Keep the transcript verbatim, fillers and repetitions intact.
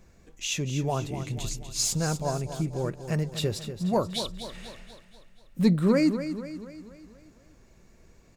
Should you want to, you can just snap on a keyboard and it just works. The great